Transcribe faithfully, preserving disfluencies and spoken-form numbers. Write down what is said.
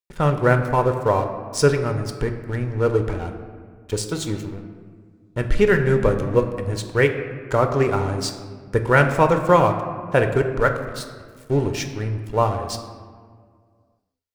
He found Grandfather Frog sitting on his big green lily pad, just as usual, and Peter knew by the look in his great goggly eyes that Grandfather Frog had a good breakfast of foolish green flies.